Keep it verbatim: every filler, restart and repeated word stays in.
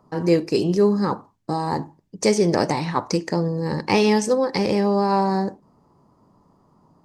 Điều kiện du học ờ, cho trình độ đại học thì cần ờ, ai eo đúng không? ai eo ờ,